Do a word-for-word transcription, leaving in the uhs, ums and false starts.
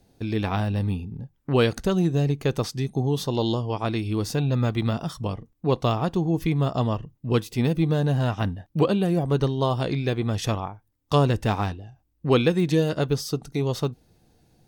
للعالمين، ويقتضي ذلك تصديقه صلى الله عليه وسلم بما أخبر، وطاعته فيما أمر، واجتناب ما نهى عنه، وألا يعبد الله إلا بما شرع. قال تعالى: والذي جاء بالصدق وصدق